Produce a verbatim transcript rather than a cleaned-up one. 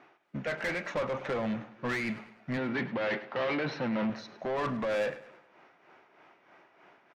The credits for the film read: Music by Carly Simon, scored by